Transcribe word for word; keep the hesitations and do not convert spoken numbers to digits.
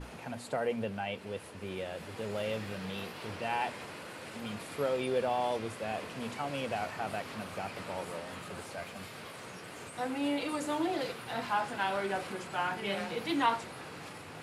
kind of starting the night with the, uh, the delay of the meet, did that, I mean, throw you at all? Was that, can you tell me about how that kind of got the ball rolling for the session? I mean, it was only like a half an hour we got pushed back, yeah. and it did not